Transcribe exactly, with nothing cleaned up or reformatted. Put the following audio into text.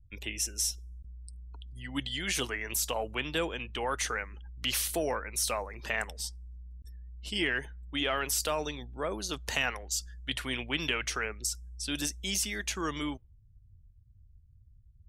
pieces. You would usually install window and door trim before installing panels. Here, we are installing rows of panels between window trims, so it is easier to remove